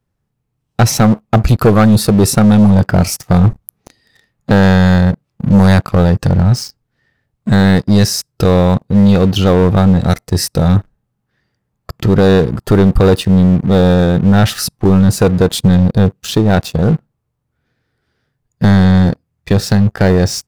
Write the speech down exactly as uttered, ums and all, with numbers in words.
a sam aplikowaniu sobie samemu lekarstwa. E, moja kolej teraz. E, jest to nieodżałowany artysta, który, którym polecił mi e, nasz wspólny, serdeczny e, przyjaciel. E, piosenka jest